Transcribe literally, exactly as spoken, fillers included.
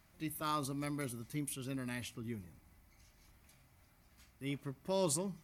fifty thousand members of the Teamsters International Union. The proposal